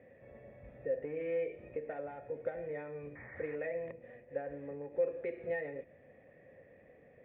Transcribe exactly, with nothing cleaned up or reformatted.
Jadi kita lakukan yang freelance dan mengukur pitnya yang